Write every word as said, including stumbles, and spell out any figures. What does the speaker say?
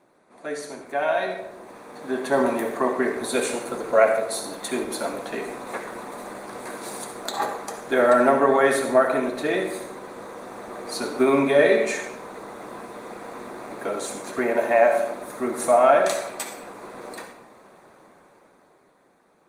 Placement guide to determine the appropriate position for the brackets and the tubes on the T. There are a number of ways of marking the T. It's a boom gauge. It goes from three and a half through five.